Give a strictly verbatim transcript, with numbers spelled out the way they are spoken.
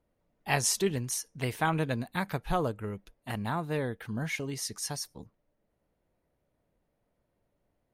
As students, they founded an a cappella group and now they are commercially successful.